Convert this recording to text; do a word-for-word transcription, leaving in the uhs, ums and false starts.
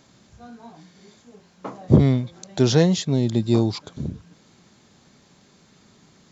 хм ты женщина или девушка